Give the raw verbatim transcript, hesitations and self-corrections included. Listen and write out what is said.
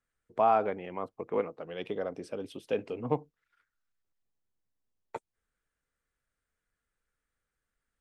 pagan y demás, porque bueno, también hay que garantizar el sustento, ¿no?